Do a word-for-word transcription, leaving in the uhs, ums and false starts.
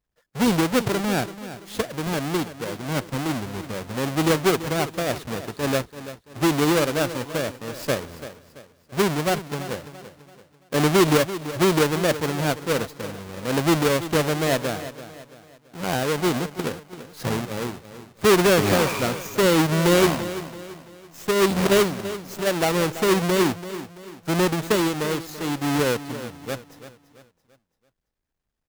Vill jag gå på den här, den här middagen, den här familjemiddagen, eller vill jag gå på det här affärsmötet, eller vill jag göra det som chefen säger? Vill jag verkligen det? Eller vill jag, vill jag vara med på den här föreställningen? Eller vill jag, ska jag vara med där? Nej, jag vill inte det. Säg nej. Får du den känslan? Säg nej. Säg nej. Snälla någon, säg nej. För när du säger nej, säger du ja till livet.